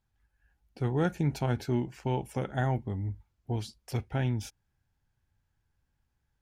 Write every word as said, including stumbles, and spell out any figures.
The working title for the album was "The Pain Song".